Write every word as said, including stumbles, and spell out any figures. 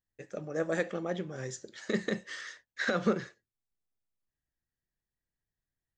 E tua mulher vai reclamar demais, cara.